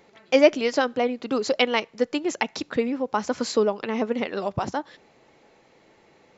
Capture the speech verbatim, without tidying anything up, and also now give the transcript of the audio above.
Exactly, that's what I'm planning to do. So and like the thing is I keep craving for pasta for so long and I haven't had a lot of pasta.